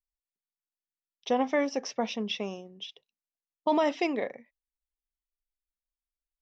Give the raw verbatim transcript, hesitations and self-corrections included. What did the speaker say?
Jennifer's expression changed. "Pull my finger!"